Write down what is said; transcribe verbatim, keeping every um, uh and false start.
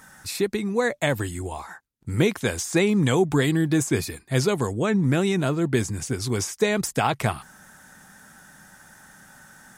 Shipping wherever you are. Make the same no-brainer decision as over one million other businesses with Stamps dot com.